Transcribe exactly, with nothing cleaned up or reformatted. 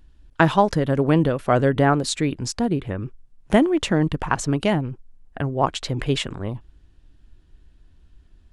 I halted at a window farther down the street and studied him, then returned to pass him again and watched him patiently.